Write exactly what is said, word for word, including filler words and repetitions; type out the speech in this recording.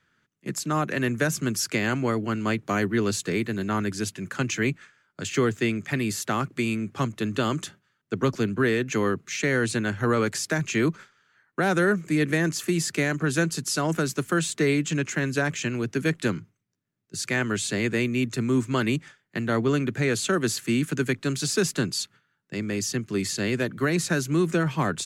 It's not an investment scam where one might buy real estate in a non-existent country, a sure-thing penny stock being pumped and dumped, the Brooklyn Bridge, or shares in a heroic statue. Rather, the advance fee scam presents itself as the first stage in a transaction with the victim. The scammers say they need to move money and are willing to pay a service fee for the victim's assistance. They may simply say that Grace has moved their hearts